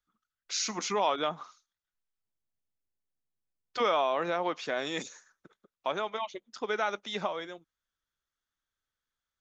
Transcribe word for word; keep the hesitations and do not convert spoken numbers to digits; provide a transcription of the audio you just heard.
吃不吃好像对啊，而且还会便宜，好像没有什么特别大的必要一定